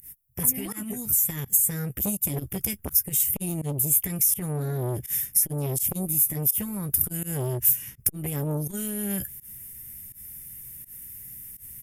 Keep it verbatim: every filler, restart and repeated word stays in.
Parce que l'amour, ça, ça implique, alors peut-être parce que je fais une distinction, hein, Sonia, je fais une distinction entre euh, tomber amoureux,